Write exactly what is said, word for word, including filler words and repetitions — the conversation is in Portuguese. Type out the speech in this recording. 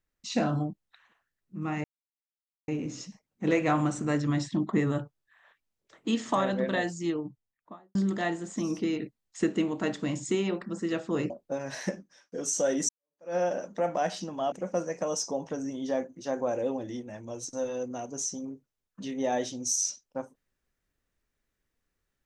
chamam, mas é legal uma cidade mais tranquila. E É fora do verdade. Brasil, quais os lugares assim que você tem vontade de conhecer ou que você já foi? Ah, eu saí só pra, pra baixo no mapa pra fazer aquelas compras em Ja- Jaguarão ali, né? Mas ah, nada assim de viagens pra